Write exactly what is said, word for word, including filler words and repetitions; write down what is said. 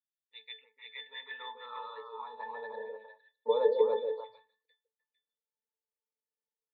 Cricket cricket में भी लोग अ, इस्तेमाल करने लग रहे हैं। बहुत अच्छी बात है।